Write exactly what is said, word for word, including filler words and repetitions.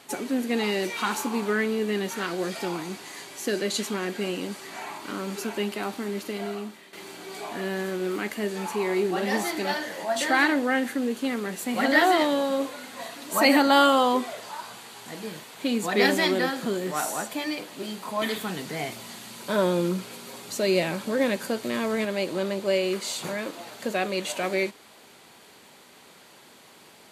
something's going to possibly burn you, then it's not worth doing. So that's just my opinion. Um, so thank y'all for understanding. Um, my cousin's here, even though he's going to try to run from the camera. Say hello. Say hello. I did. He's what being a little does, puss. Why, why can't it be recorded from the back? Um, so yeah, we're going to cook now. We're going to make lemon glazed shrimp because I made strawberry